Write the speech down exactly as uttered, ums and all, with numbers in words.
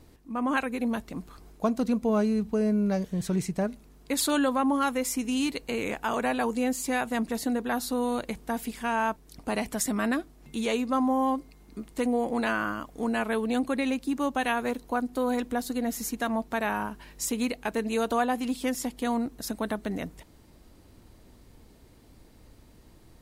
Vamos a requerir más tiempo. ¿Cuánto tiempo ahí pueden solicitar? Eso lo vamos a decidir. Eh, ahora la audiencia de ampliación de plazo está fijada para esta semana y ahí vamos, tengo una, una reunión con el equipo para ver cuánto es el plazo que necesitamos para seguir atendiendo a todas las diligencias que aún se encuentran pendientes.